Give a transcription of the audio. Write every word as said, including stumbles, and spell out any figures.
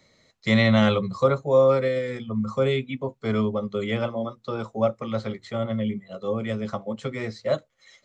Tienen a los mejores jugadores, los mejores equipos, pero cuando llega el momento de jugar por la selección en eliminatorias deja mucho que desear.